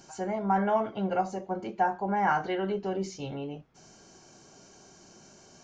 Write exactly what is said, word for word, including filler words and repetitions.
ma non in grosse quantità come altri roditori simili.